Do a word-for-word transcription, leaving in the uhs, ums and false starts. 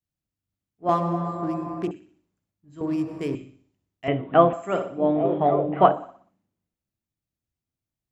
Wang Sui Pick, Zoe Tay, and Alfred Wong Hong Kwok.